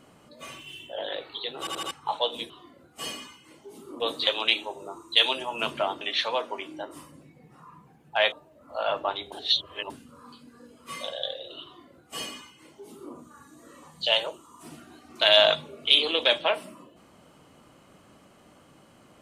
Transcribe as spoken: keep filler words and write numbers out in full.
কি যেন আপদ বিপদ যেমনই হোক না যেমনই হোক না প্রাণের সবার পরিত্রাণ আর বাণী যাই হোক এই হলো ব্যাপার।